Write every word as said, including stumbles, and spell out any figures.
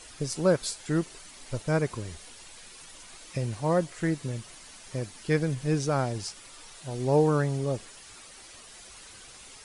His lips drooped pathetically, and hard treatment had given his eyes a lowering look.